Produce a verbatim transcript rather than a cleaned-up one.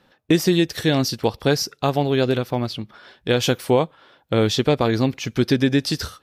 essayez de créer un site WordPress avant de regarder la formation. Et à chaque fois, euh, je sais pas, par exemple, tu peux t'aider des titres.